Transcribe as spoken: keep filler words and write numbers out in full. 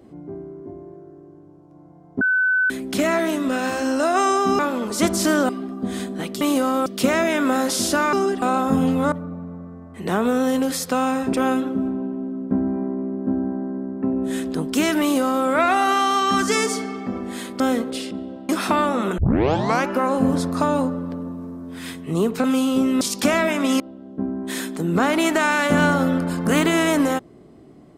Carry my load, it's a like you're carry my soul on, and I'm a little star drunk. Don't give me your roses, much you home like rose cold. And you put me, just carry me, the mighty die young, glitter in the